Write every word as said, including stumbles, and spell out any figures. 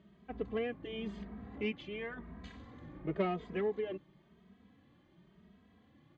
I have to plant these each year because there will be a